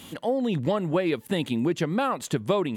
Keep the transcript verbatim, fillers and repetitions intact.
only one way of thinking, which amounts to voting